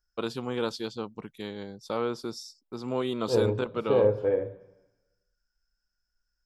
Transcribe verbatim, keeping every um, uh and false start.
pareció muy gracioso porque, ¿sabes? Es, es muy Sí, inocente, sí, pero sí.